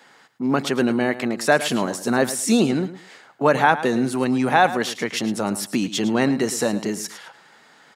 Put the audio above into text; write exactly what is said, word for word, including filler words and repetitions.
much of an American exceptionalist. And I've seen what happens when you have restrictions on speech and when dissent is